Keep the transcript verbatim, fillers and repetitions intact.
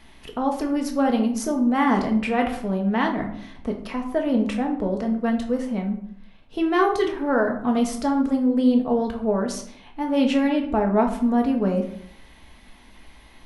all through his wedding in so mad and dreadful a manner that Catherine trembled and went with him. He mounted her on a stumbling lean old horse, and they journeyed by rough muddy way